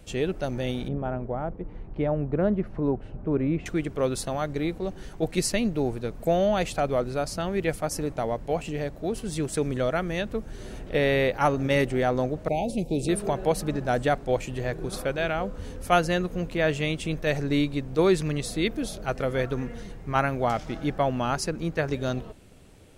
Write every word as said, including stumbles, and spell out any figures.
também em Maranguape, que é um grande fluxo turístico e de produção agrícola, o que sem dúvida com a estadualização iria facilitar o aporte de recursos e o seu melhoramento é, a médio e a longo prazo, inclusive com a possibilidade de aporte de recurso federal, fazendo com que a gente interligue dois municípios através do Maranguape e Palmácia, interligando